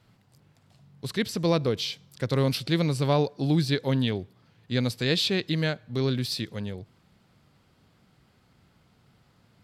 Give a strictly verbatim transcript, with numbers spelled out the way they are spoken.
У Скрипса была дочь, которую он шутливо называл Лузи О'Нил. Ее настоящее имя было Люси О'Нил.